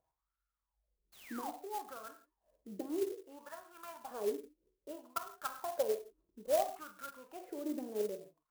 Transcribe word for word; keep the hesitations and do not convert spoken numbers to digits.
মাতিয়াগণ দাউদ ইব্রাহিমের ভাই ইকবাল কাকাকে ভোট যুদ্ধ থেকে সরে দাঁড়ালেন।